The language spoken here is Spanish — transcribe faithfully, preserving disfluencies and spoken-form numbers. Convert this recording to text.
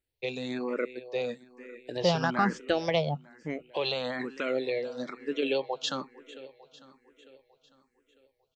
que le digo de repente en el Es una celular. costumbre ya. Mm, O leer, claro, leer. De repente yo leo mucho